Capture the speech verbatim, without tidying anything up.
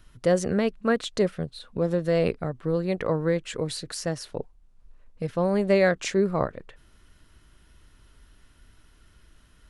It doesn't make much difference whether they are brilliant or rich or successful, if only they are true-hearted.